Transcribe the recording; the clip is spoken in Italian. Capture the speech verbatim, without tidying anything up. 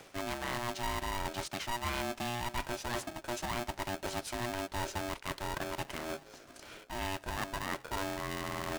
non è manager, gestisce eventi ed è consulente per il posizionamento sul mercato americano e collabora con